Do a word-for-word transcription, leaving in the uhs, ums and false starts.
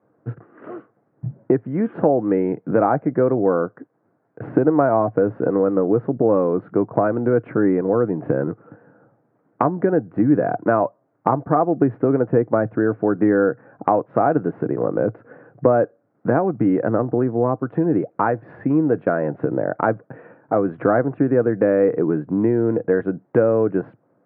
if you told me that I could go to work, sit in my office, and when the whistle blows, go climb into a tree in Worthington, I'm going to do that. Now, I'm probably still going to take my three or four deer outside of the city limits, but that would be an unbelievable opportunity. I've seen the giants in there. I've I was driving through the other day. It was noon. There's a doe just